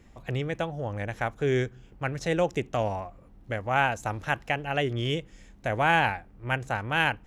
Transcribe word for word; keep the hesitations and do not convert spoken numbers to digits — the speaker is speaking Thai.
อันนี้ไม่ต้องห่วงเลยนะครับคือมันไม่ใช่โรคติดต่อแบบว่าสัมผัสกันอะไรอย่างนี้แต่ว่ามันสามารถ